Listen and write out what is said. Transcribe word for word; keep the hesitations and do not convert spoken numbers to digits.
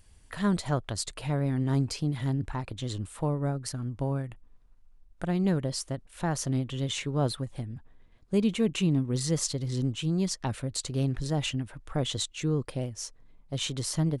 Count helped us to carry our nineteen hand packages and four rugs on board, but I noticed that, fascinated as she was with him, Lady Georgina resisted his ingenious efforts to gain possession of her precious jewel case as she descended